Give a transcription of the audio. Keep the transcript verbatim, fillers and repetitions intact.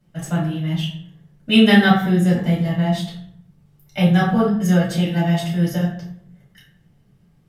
nyolcvan éves. Minden nap főzött egy levest. Egy napon zöldséglevest főzött.